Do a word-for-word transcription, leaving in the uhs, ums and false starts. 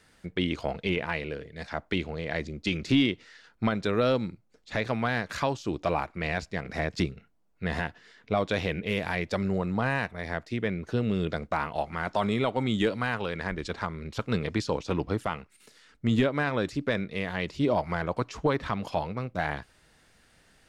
ปีของ เอ ไอ เลยนะครับปีของ เอ ไอ จริงๆที่มันจะเริ่มใช้คำว่าเข้าสู่ตลาดแมสอย่างแท้จริงนะฮะเราจะเห็น เอ ไอ จำนวนมากนะครับที่เป็นเครื่องมือต่างๆออกมาตอนนี้เราก็มีเยอะมากเลยนะฮะเดี๋ยวจะทำสักหนึ่งเอพิโซดสรุปให้ฟังมีเยอะมากเลยที่เป็น เอ ไอ ที่ออกมาแล้วก็ช่วยทำของตั้งแต่